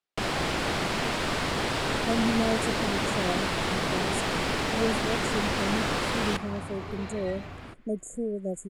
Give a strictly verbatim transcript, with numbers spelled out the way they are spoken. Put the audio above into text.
When he knelt upon a chair and asked, I was watching him through the half-open door, made sure that he